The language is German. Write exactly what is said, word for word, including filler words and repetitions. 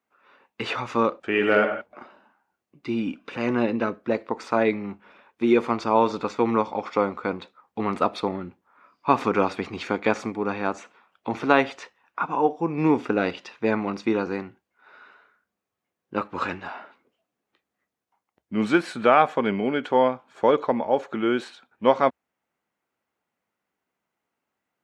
Ich hoffe, Fehler. Die Pläne in der Blackbox zeigen, wie ihr von zu Hause das Wurmloch auch steuern könnt, um uns abzuholen. Hoffe, du hast mich nicht vergessen, Bruderherz. Und vielleicht, aber auch nur vielleicht, werden wir uns wiedersehen. Logbuchende. Nun sitzt du da vor dem Monitor, vollkommen aufgelöst, noch am